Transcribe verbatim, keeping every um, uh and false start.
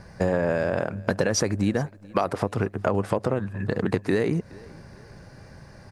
آه، مدرسة جديدة بعد فترة، أول فترة ال- الابتدائي.